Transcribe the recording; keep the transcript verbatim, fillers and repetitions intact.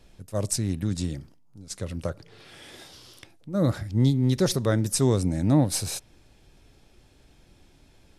творцы, люди, скажем так, ну, не, не то чтобы амбициозные, но